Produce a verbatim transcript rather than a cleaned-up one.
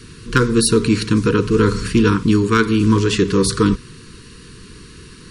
tak wysokich temperaturach chwila nieuwagi i może się to skończyć